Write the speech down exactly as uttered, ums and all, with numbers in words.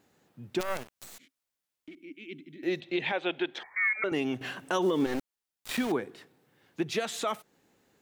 does. It, it, it, it has a determining element to it. The just suffer